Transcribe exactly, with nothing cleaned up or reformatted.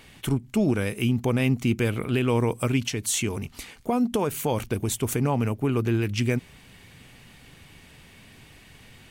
strutture imponenti per le loro ricezioni. Quanto è forte questo fenomeno, quello del gigante?